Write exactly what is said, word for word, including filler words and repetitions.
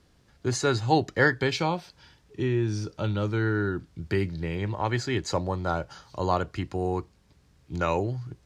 This says hope. Eric Bischoff is another big name. Obviously, it's someone that a lot of people know.